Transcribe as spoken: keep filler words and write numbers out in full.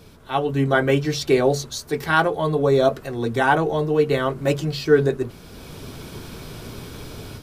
I will do my major scales, staccato on the way up and legato on the way down, making sure that the